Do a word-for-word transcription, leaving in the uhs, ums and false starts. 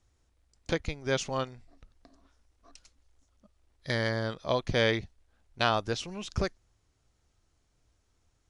picking this one. And okay, now this one was clicked.